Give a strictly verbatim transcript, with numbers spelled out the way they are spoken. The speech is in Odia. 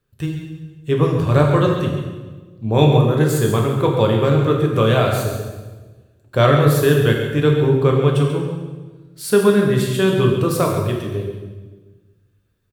ଏବଂ ଧରାପଡ଼ନ୍ତି, ମୋ ମନରେ ସେମାନଙ୍କ ପରିବାର ପ୍ରତି ଦୟା ଆସେ, କାରଣ ସେ ବ୍ୟକ୍ତିର କୁକର୍ମ ଯୋଗୁଁ ସେମାନେ ନିଶ୍ଚୟ ଦୁର୍ଦ୍ଦଶା ଭୋଗିଥିବେ।